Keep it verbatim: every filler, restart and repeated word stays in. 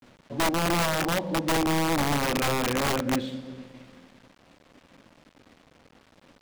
ولا رطب ولا يابس